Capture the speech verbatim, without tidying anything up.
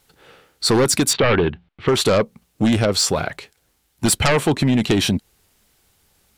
So let's get started. First up, we have Slack. This powerful communication